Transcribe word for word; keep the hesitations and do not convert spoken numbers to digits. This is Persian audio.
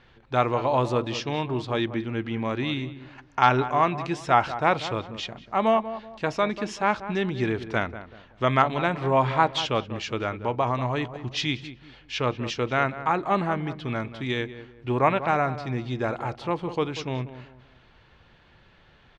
در واقع آزادیشون روزهای بدون بیماری الان دیگه سخت‌تر شاد میشن. اما کسانی که سخت نمیگرفتن و معمولا راحت شاد میشدن، با بهانه‌های کوچیک شاد میشدن، الان هم میتونن توی دوران قرنطینگی در اطراف خودشون